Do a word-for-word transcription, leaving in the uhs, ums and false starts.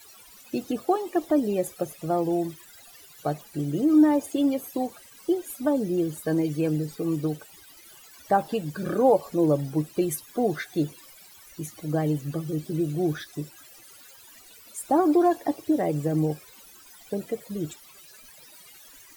и тихонько полез по стволу. Подпилил на осине сук, и свалился на землю сундук. Так и грохнуло, будто из пушки. Испугались в болоте лягушки. Стал дурак отпирать замок, только ключ